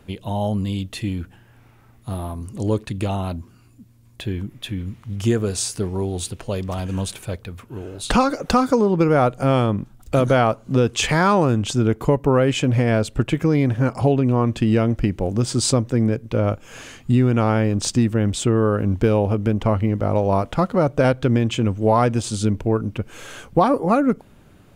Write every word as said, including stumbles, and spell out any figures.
We all need to um, look to God to to give us the rules to play by, the most effective rules. Talk talk a little bit about um, about the challenge that a corporation has, particularly in holding on to young people. This is something that uh, you and I and Steve Ramseur and Bill have been talking about a lot. Talk about that dimension of why this is important. To, why why do